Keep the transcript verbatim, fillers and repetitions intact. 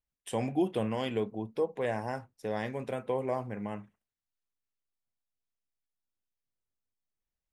son gustos, ¿no? Y los gustos, pues, ajá, se van a encontrar en todos lados, mi hermano.